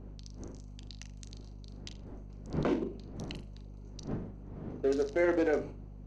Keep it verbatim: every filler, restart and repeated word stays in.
There's a fair bit of